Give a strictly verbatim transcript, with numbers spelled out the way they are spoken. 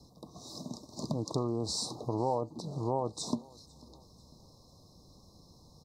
notorious Rod, Rod.